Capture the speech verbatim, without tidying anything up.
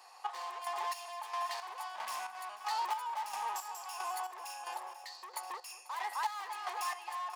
अरे सारी मरिया